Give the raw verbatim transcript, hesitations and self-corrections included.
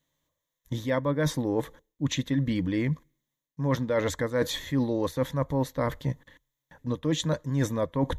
Я богослов, учитель Библии, можно даже сказать философ на полставки, но точно не знаток